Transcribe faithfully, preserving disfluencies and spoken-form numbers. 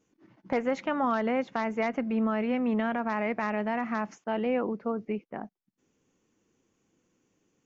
پزشک معالج وضعیت بیماری مینا را برای برادر هفت سالهی او توضیح داد.